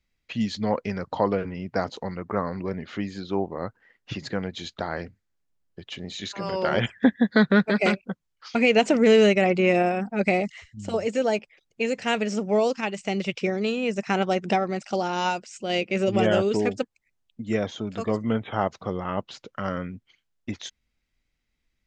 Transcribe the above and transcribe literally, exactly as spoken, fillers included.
he's not in a colony that's on the ground, when it freezes over, he's gonna just die. Literally, he's just gonna Oh, die. okay. Okay, that's a really, really good idea. Okay. So Hmm. is it like is it kind of does the world kind of descend into tyranny? Is it kind of like the government's collapse? Like is it one of Yeah, those so types of yeah, so the folks? governments have collapsed and it's